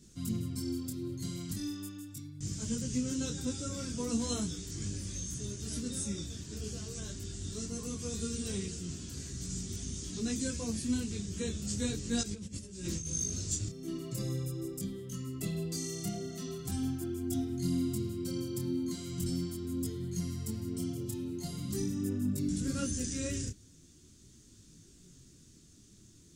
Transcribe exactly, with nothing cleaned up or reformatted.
আসলে জীবনে লক্ষ্য তো অনেক বড় হওয়া চেষ্টা করছি আমি একজন প্রফেশনাল ছোটকাল থেকে